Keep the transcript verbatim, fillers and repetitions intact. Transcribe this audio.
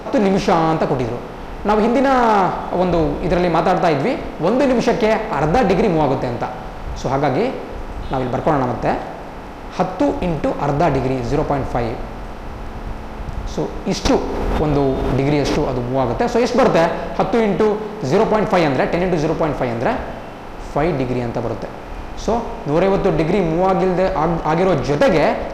ಹತ್ತು ನಿಮಿಷ ಅಂತ ಕೊಟ್ಟಿದ್ರು. ನಾವು ಹಿಂದಿನ ಒಂದು ಇದರಲ್ಲಿ ಮಾತಾಡ್ತಾ ಇದ್ವಿ ಒಂದು ನಿಮಿಷಕ್ಕೆ ಅರ್ಧ ಡಿಗ್ರಿ ಮೂವ್ ಆಗುತ್ತೆ ಅಂತ. ಸೊ ಹಾಗಾಗಿ ನಾವಿಲ್ಲಿ ಬರ್ಕೊಳ್ಳೋಣ ಮತ್ತೆ ಹತ್ತು ಇಂಟು ಅರ್ಧ degree zero point five. So ಇಷ್ಟು ಒಂದು ಡಿಗ್ರಿಯಷ್ಟು ಅದು ಮೂವ್ ಆಗುತ್ತೆ. ಸೊ ಎಷ್ಟು ಬರುತ್ತೆ ಹತ್ತು ಇಂಟು ಝೀರೋ ಪಾಯಿಂಟ್ ಫೈವ್ ಅಂದರೆ ten into zero point five ಅಂದರೆ ಫೈವ್ ಡಿಗ್ರಿ ಅಂತ ಬರುತ್ತೆ. ಸೊ ನೂರೈವತ್ತು ಡಿಗ್ರಿ ಮೂವ್ ಆಗಿಲ್ಲದೆ ಆಗ ಆಗಿರೋ ಜೊತೆಗೆ